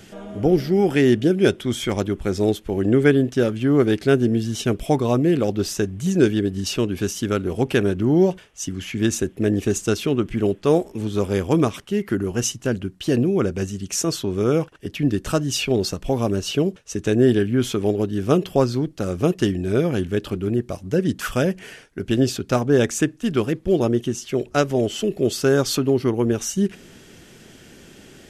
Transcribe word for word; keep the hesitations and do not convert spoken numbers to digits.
Bonjour et bienvenue à tous sur Radio Présence pour une nouvelle interview avec l'un des musiciens programmés lors de cette dix-neuvième édition du Festival de Rocamadour. Si vous suivez cette manifestation depuis longtemps, vous aurez remarqué que le récital de piano à la basilique Saint-Sauveur est une des traditions dans sa programmation. Cette année, il a lieu ce vendredi vingt-trois août à vingt et une heures et il va être donné par David Frey. Le pianiste Tarbet a accepté de répondre à mes questions avant son concert, ce dont je le remercie.